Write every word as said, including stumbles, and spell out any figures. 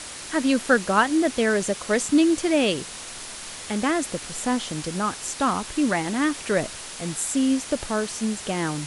Have you forgotten that there is a christening today?" And as the procession did not stop, he ran after it, and seized the parson's gown.